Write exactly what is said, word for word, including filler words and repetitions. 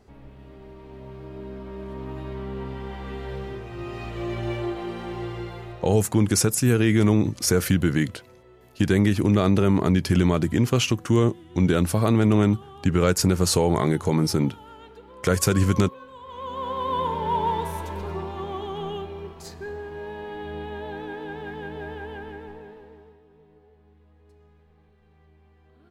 Auch aufgrund gesetzlicher Regelungen sehr viel bewegt. Hier denke ich unter anderem an die Telematikinfrastruktur und deren Fachanwendungen, die bereits in der Versorgung angekommen sind. Gleichzeitig wird natürlich